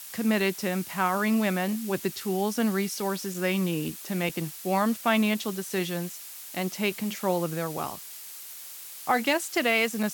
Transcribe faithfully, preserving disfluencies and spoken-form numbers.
committed to empowering women with the tools and resources they need to make informed financial decisions and take control of their wealth. Our guest today is an